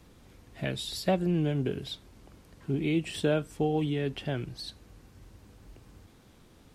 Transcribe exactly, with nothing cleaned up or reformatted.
has seven members, who each serve four-year terms.